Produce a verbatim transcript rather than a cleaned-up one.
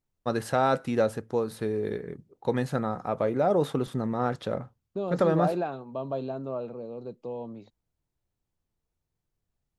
Más de sátira, se, po- se comienzan a, a bailar o solo es una marcha. No, sí Cuéntame más. bailan, van bailando alrededor de todo mi...